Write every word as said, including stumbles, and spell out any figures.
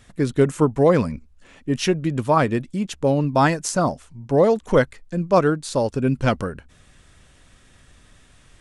is good for broiling. It should be divided, each bone by itself, broiled quick, and buttered, salted, and peppered.